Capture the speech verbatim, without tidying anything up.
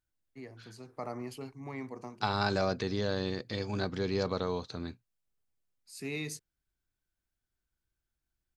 Y entonces, para mí eso es muy importante. Ah, la batería e- es, una prioridad para vos también. Sí,